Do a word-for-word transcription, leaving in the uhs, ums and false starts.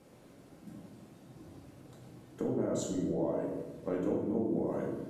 Don't ask me why. I don't know why.